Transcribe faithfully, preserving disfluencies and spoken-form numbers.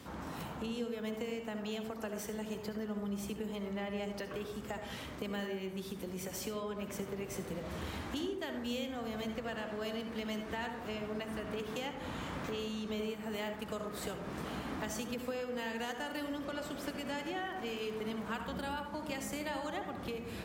Y obviamente también fortalecer la gestión de los municipios en el área estratégica, tema de digitalización, etcétera, etcétera. Y también obviamente para poder implementar eh, una estrategia eh, y medidas de anticorrupción. Así que fue una grata reunión con la subsecretaria, eh, tenemos harto trabajo que hacer ahora porque